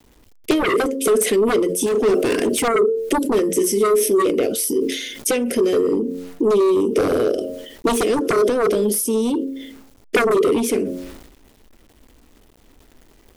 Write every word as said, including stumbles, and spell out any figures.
给我一个比较长远的计划吧，就不能只是就敷衍了事，这样可能你的你想要得到的东西跟你的预想